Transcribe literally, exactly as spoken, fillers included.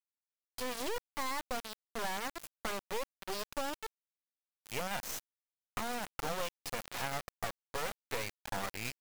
Do you have any plans for this weekend? Yes, I'm going to have a birthday party